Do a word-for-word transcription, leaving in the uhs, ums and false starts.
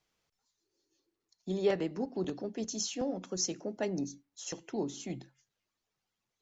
Il y avait beaucoup de compétition entre ces compagnies, surtout au sud.